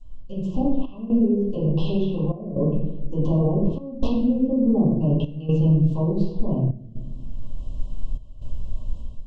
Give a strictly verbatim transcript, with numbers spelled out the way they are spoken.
In such houses in Acacia Road, the delightful genius of lovemaking is in full swing.